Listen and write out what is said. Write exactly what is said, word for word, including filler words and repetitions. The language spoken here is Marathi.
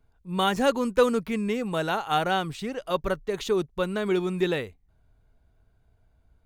माझ्या गुंतवणुकींनी मला आरामशीर अप्रत्यक्ष उत्पन्न मिळवून दिलंय.